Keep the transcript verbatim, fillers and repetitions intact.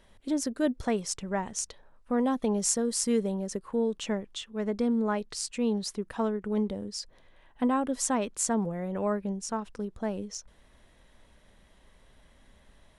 It is a good place to rest, for nothing is so soothing as a cool church where the dim light streams through colored windows, and out of sight somewhere an organ softly plays.